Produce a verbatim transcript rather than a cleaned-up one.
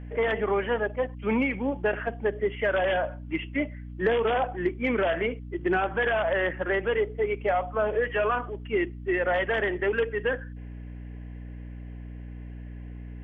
يا روجا توني بو برختنا الشرايا دشتي لورا لإمرالي دنافرا ريبر تيجي كأطلع إجلان وكي رايدار الدولة ده